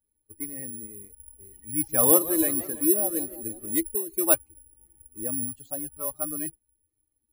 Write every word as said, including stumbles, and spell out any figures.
Agustín es el eh, iniciador de la iniciativa del, del proyecto de Geoparque. Llevamos muchos años trabajando en esto.